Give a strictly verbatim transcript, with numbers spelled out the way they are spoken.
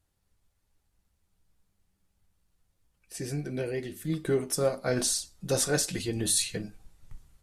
Sie sind in der Regel viel kürzer als das restliche Nüsschen.